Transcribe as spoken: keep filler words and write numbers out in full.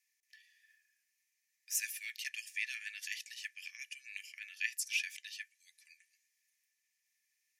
Es erfolgt jedoch weder eine rechtliche Beratung noch eine rechtsgeschäftliche Beurkundung.